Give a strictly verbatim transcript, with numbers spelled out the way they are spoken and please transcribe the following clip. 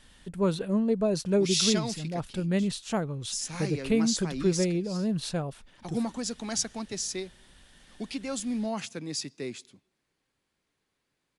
It was only by slow degrees and after many struggles that the king could prevail on himself. Alguma coisa começa a acontecer. O que Deus me mostra nesse texto?